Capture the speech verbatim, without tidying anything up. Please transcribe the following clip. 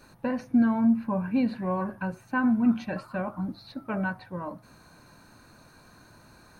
Best known for his role as Sam Winchester on "Supernatural".